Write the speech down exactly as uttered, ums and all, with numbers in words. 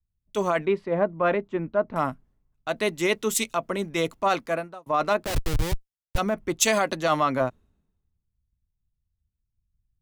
ਤੁਹਾਡੀ ਸਿਹਤ ਬਾਰੇ ਚਿੰਤਤ ਹਾਂ ਅਤੇ ਜੇ ਤੁਸੀਂ ਆਪਣੀ ਦੇਖਭਾਲ ਕਰਨ ਦਾ ਵਾਅਦਾ ਕਰਦੇ ਹੋ ਤਾਂ ਮੈਂ ਪਿੱਛੇ ਹਟ ਜਾਵਾਂਗਾ।